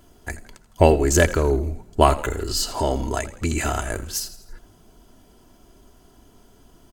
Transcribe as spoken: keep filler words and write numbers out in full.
always echo lockers home like beehives.